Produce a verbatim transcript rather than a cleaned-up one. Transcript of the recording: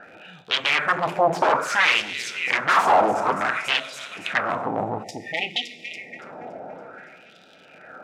Und er hat noch vor zwei Zeit, was er alles gemacht hat, ich habe auch überhaupt nicht fertig.